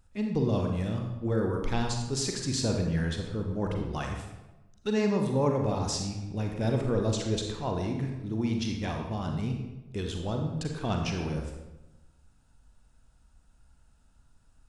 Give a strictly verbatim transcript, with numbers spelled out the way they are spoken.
In Bologna, where were passed the sixty-seven years of her mortal life, the name of Laura Bassi, like that of her illustrious colleague, Luigi Galvani, is one to conjure with.